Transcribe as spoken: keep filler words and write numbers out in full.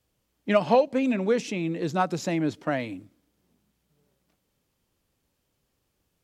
You know, hoping and wishing is not the same as praying.